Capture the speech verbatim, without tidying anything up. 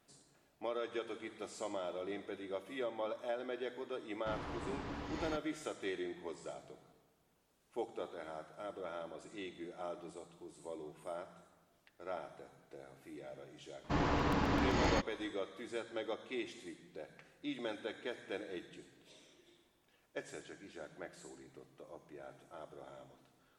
Maradjatok itt a szamárral, én pedig a fiammal elmegyek oda, imádkozunk, utána visszatérünk hozzátok. Fogta tehát Ábrahám az égő áldozathoz való fát, rátette a fiára Izsákra. Ő maga pedig a tüzet meg a kést vitte, így mentek ketten együtt. Egyszer csak Izsák megszólította apját, Ábrahámot.